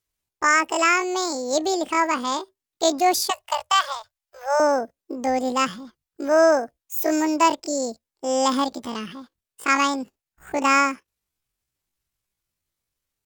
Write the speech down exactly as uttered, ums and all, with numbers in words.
پاک کلام میں یہ بھی لکھا ہوا ہے کہ جو شک کرتا ہے وہ دو دلا ہے، وہ سمندر کی لہر کی طرح ہے۔ سامعین، خدا